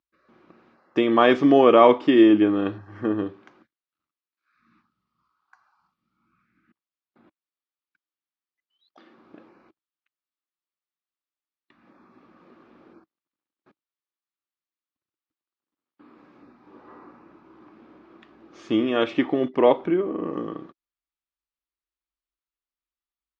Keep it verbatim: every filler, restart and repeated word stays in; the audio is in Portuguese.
Tem mais moral que ele, né? Sim, acho que com o próprio.